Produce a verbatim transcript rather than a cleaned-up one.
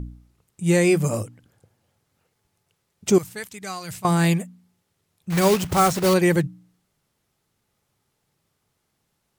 yay vote to a fifty dollars fine, no possibility of a